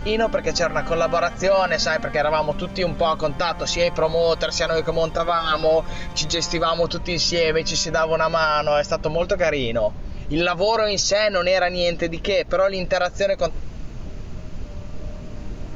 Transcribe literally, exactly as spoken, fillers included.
perché c'era una collaborazione, sai, perché eravamo tutti un po' a contatto, sia i promoter sia noi che montavamo, ci gestivamo tutti insieme, ci si dava una mano, è stato molto carino. Il lavoro in sé non era niente di che, però l'interazione con